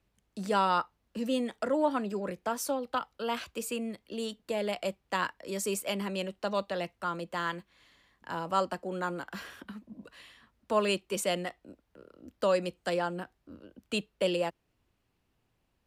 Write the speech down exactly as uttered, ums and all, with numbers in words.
Ja hyvin ruohonjuuritasolta lähtisin liikkeelle, että, ja siis enhän minä nyt tavoittelekaan mitään ä, valtakunnan poliittisen toimittajan titteliä.